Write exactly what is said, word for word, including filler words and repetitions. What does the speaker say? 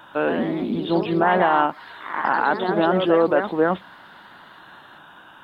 euh, ils ont du mal à, à, à trouver un job, à trouver un